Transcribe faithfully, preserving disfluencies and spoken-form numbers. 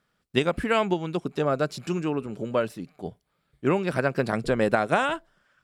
내가 필요한 부분도 그때마다 집중적으로 좀 공부할 수 있고 이런 게 가장 큰 장점에다가